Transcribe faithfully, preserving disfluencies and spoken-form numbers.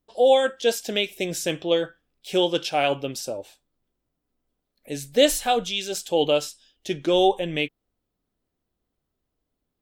Or, just to make things simpler, kill the child themselves. Is this how Jesus told us to go and make